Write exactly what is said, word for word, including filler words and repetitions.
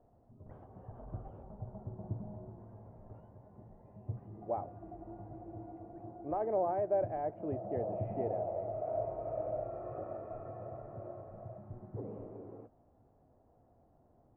Wow. I'm not gonna lie, that actually scared the shit out of me.